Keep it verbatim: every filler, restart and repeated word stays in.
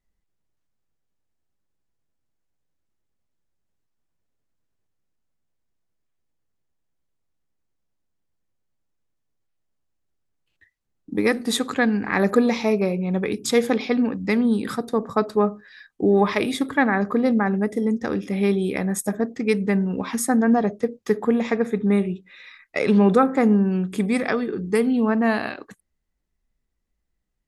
بجد شكرا على كل حاجة، يعني أنا بقيت شايفة الحلم قدامي خطوة بخطوة. وحقيقي شكرا على كل المعلومات اللي انت قلتها لي، أنا استفدت جدا وحاسة إن أنا رتبت كل حاجة في دماغي. الموضوع كان كبير قوي قدامي وأنا